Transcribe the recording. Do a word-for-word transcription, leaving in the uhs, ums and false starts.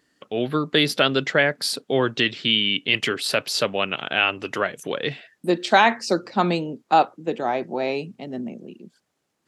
over based on the tracks, or did he intercept someone on the driveway? The tracks are coming up the driveway and then they leave.